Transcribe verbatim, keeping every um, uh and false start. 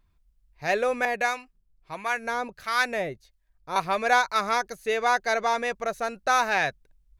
Hello madam, हमर नाम खान अछि आ हमरा अहाँक सेवा करबामे प्रसन्नता हैत।